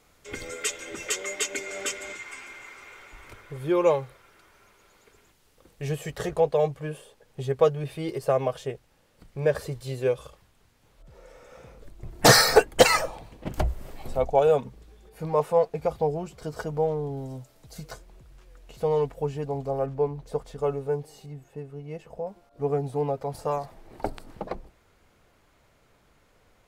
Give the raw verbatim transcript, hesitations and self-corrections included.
Violent. Je suis très content en plus. J'ai pas de wifi et ça a marché. Merci Deezer. C'est aquarium. Fume à fond et carton rouge, très très bon titre qui sont dans le projet, donc dans l'album qui sortira le vingt-six février je crois. Lorenzo, on attend ça.